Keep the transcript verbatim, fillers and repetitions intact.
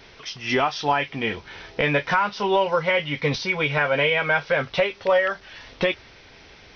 Looks just like new. In the console overhead, you can see we have an A M F M tape player. Take